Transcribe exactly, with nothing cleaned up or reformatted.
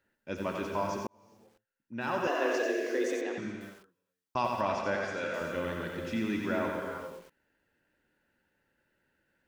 as much as possible. Now that there's an increasing number of top prospects that are going like the G League route,